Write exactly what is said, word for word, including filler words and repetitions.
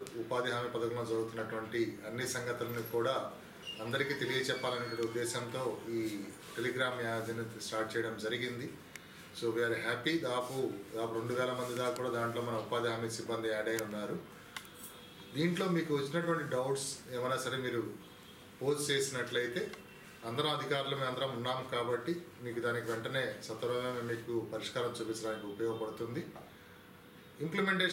ఉపాధి హామీ పథకంలో జరుగుతున్నటువంటి అన్ని సంగతులను కూడా అందరికీ తెలియచెప్పాలనే ఉద్దేశంతో ఈ టెలిగ్రామ్ యాజ్ని స్టార్ట్ చేయడం జరిగింది. So we are happy. దాదాపు దాదాపు రెండు వేల మంది దాకా కూడా దాంట్లో మన ఉపాధి హామీ సిబ్బంది యాడ్ అయి ఉన్నారు. దీంట్లో మీకు వచ్చినటువంటి డౌట్స్ ఏమైనా సరే మీరు పోస్ట్ చేసినట్లయితే అందరం అధికారులు మేము అందరం ఉన్నాం కాబట్టి మీకు దానికి వెంటనే సత్వరమే మీకు పరిష్కారం చూపించడానికి ఉపయోగపడుతుంది. ఇంప్లిమెంటేషన్